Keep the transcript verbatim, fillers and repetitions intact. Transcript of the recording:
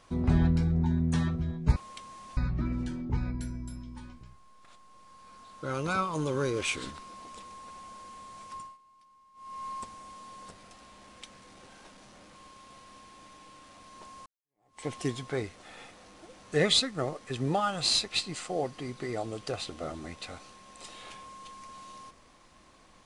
We are now on the reissue. fifty decibels. The air signal is minus sixty-four decibels on the decibel meter.